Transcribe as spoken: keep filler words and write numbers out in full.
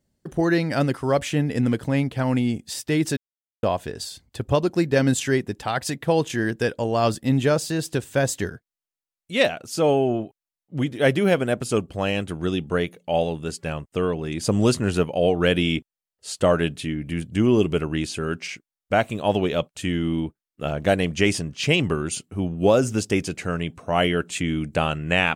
reporting on the corruption in the McLean County State's office to publicly demonstrate the toxic culture that allows injustice to fester. Yeah, so we I do have an episode planned to really break all of this down thoroughly. Some listeners have already started to do, do a little bit of research, backing all the way up to a guy named Jason Chambers, who was the state's attorney prior to Don Knapp